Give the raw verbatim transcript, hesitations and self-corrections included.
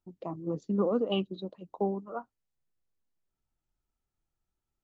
cả người xin lỗi tụi em cho thầy cô nữa.